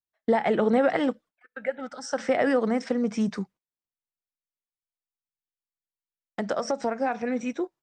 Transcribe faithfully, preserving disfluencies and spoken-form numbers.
لا، الاغنيه بقى اللي بجد بتاثر فيها قوي اغنيه فيلم تيتو. انت اصلا اتفرجت على فيلم تيتو؟